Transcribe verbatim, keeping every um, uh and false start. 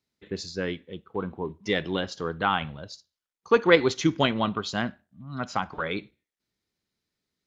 this is a, a quote-unquote dead list or a dying list. Click rate was two point one percent. That's not great.